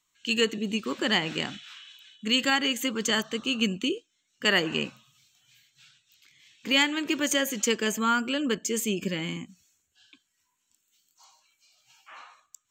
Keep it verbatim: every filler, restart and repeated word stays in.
की गतिविधि को कराया गया। गृह कार्य एक से पचास तक की गिनती कराई गई। क्रियान्वयन के पश्चात शिक्षक का स्व आकलन, बच्चे सीख रहे हैं।